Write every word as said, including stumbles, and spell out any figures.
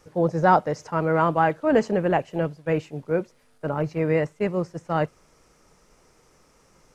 support is out this time around by a coalition of election observation groups, the Nigeria Civil Society